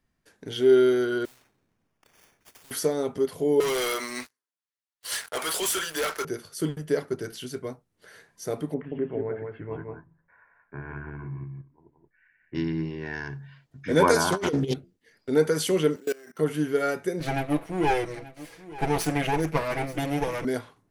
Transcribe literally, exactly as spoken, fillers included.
Je trouve ça un peu trop, euh, un peu trop solidaire peut-être, solitaire peut-être, je sais pas. C'est un peu compliqué pour moi effectivement. Euh, et, euh, et puis La voilà. natation, j'aime bien. La natation, j'aime. Quand je vivais à Athènes, j'aimais beaucoup euh, commencer mes journées par aller me baigner dans la mer.